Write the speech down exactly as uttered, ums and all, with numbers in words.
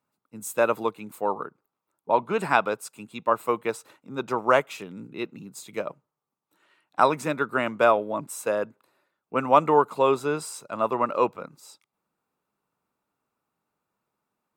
instead of looking forward, while good habits can keep our focus in the direction it needs to go. Alexander Graham Bell once said, "When one door closes, another one opens.